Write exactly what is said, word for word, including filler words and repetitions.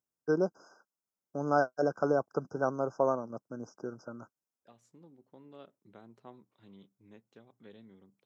Söyle. Onunla alakalı yaptığım planları falan anlatmanı istiyorum senden. Aslında bu konuda ben tam, hani, net cevap veremiyorum.